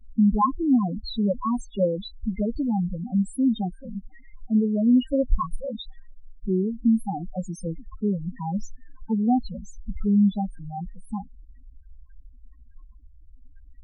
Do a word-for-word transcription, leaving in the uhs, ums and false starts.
In black and white, she would ask George to go to London and see Geoffrey, and arrange for the passage, through himself as a sort of clearing-house, of letters between Geoffrey and herself.